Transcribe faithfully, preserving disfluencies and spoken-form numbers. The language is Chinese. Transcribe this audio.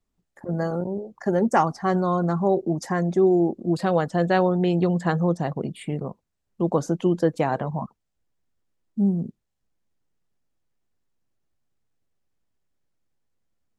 可能可能早餐哦，然后午餐就午餐晚餐在外面用餐后才回去咯。如果是住这家的话，嗯